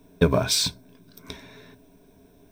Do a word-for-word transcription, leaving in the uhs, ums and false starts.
of us.